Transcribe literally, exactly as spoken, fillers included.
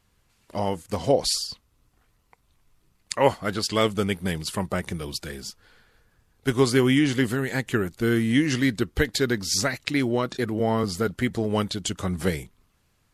of the horse. Oh, I just love the nicknames from back in those days, because they were usually very accurate. They usually depicted exactly what it was that people wanted to convey.